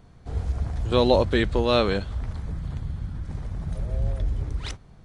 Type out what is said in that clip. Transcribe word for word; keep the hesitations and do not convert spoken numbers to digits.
There's a lot of people there here.